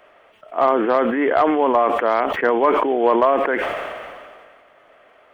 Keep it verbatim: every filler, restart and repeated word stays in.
आज़ादी अमोलाता शवक वलातक